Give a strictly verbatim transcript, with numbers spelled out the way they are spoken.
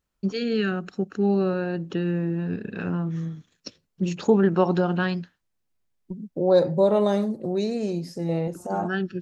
Idée à propos euh, de, euh, du trouble borderline. Ouais, borderline, oui, c'est ça. Borderline,